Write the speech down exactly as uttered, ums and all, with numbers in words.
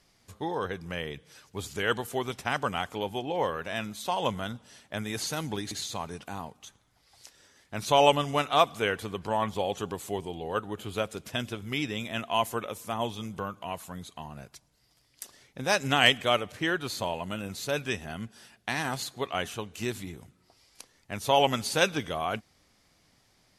Hur had made was there before the tabernacle of the Lord, and Solomon and the assembly sought it out. And Solomon went up there to the bronze altar before the Lord, which was at the tent of meeting, and offered a thousand burnt offerings on it. And that night God appeared to Solomon and said to him, "Ask what I shall give you." And Solomon said to God,